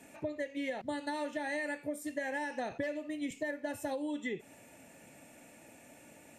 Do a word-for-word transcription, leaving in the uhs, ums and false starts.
pandemia, Manaus já era considerada pelo Ministério da Saúde